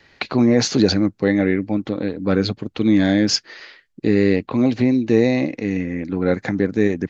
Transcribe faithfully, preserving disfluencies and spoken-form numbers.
que con esto ya se me pueden abrir un montón, eh, varias oportunidades eh, con el fin de eh, lograr cambiar de, de